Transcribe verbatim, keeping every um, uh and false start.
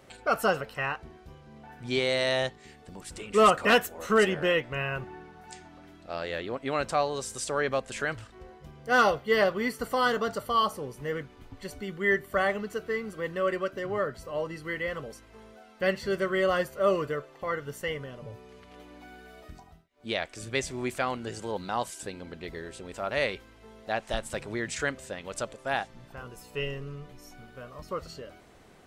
About the size of a cat. Yeah, the most dangerous. Look, that's pretty big, man. Oh uh, yeah, you want you want to tell us the story about the shrimp? Oh yeah, we used to find a bunch of fossils, and they would just be weird fragments of things. We had no idea what they were. Just all these weird animals. Eventually, they realized, oh, they're part of the same animal. Yeah, because basically we found these little mouth thingamadiggers, and we thought, hey, that that's like a weird shrimp thing. What's up with that? We found his fins, and all sorts of shit.